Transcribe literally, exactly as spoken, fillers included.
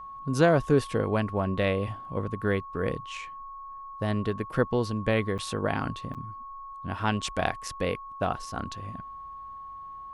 When Zarathustra went one day over the great bridge, then did the cripples and beggars surround him, and a hunchback spake thus unto him.